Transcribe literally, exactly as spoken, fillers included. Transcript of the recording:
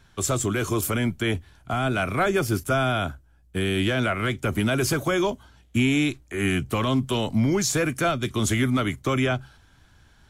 Los azulejos frente a las Rayas, está eh, ya en la recta final ese juego, y eh, Toronto muy cerca de conseguir una victoria